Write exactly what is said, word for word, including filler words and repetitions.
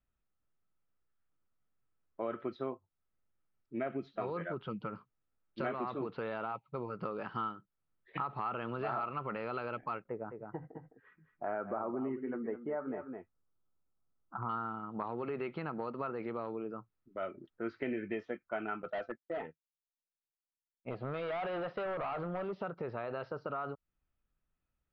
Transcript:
और पूछो। मैं पूछता हूँ और फिर अब। पूछूं थोड़ा। मैं चलो आप पूछूं। पूछो यार, आपका बहुत हो गया। हाँ, आप हार रहे हैं, मुझे बा- हारना पड़ेगा लग रहा है पार्टी का। अ, बाहुबली बाहुबली फिल्म फिल्म देखी है देखी है आपने? आपने? हाँ, बाहुबली देखी ना, बहुत बार देखी बाहुबली तो। बाहुबली तो उसके निर्देशक का नाम बता सकते हैं? इसमें यार ये जैसे वो राजमौली सर थे शायद, एस एस राज।